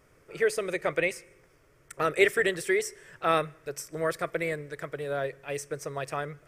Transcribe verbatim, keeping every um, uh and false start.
Here's some of the companies. Um, Adafruit Industries, um, that's Lamore's company and the company that I, I spent some of my time